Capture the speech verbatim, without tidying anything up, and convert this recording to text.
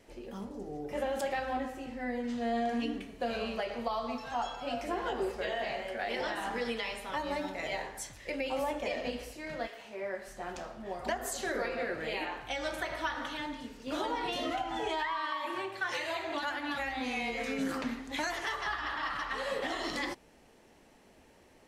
Oh. Because I was like, I want to see her in the pink, the pink. like lollipop pink. Because I'm always wear pink, right? It yeah. looks really nice on I you. I like it. Yeah. It makes I like it. It makes your like hair stand out more. That's true. Brighter, right? Yeah. It looks like cotton candy. Yeah. Cotton pink. Yeah. Yeah. Cotton, I like cotton candy.